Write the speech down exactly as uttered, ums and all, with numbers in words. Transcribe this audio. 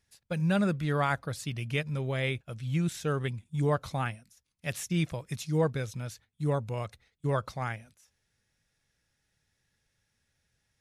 but none of the bureaucracy to get in the way of you serving your clients. At Stifel, it's your business, your book, your clients.